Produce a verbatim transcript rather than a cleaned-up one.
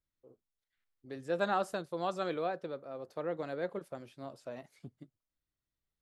بالذات انا اصلا في معظم الوقت ببقى بتفرج وانا باكل، فمش ناقصه يعني.